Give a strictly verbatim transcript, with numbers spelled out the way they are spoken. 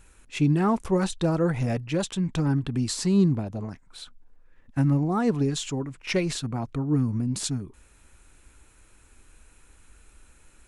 She now thrust out her head just in time to be seen by the lynx, and the liveliest sort of chase about the room ensued.